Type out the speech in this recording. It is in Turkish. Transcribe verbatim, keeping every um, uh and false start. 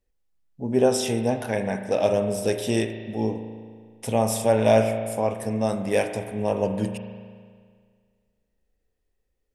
Bu biraz şeyden kaynaklı. Aramızdaki bu transferler farkından diğer takımlarla bütçe